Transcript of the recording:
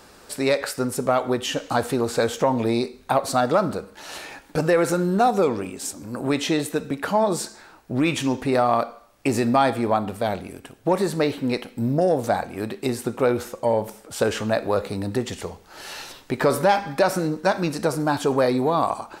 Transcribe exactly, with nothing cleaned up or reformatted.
It's the excellence about which I feel so strongly outside London. But there is another reason, which is that because regional P R is, in my view, undervalued, what is making it more valued is the growth of social networking and digital. Because that doesn't, that means it doesn't matter where you are.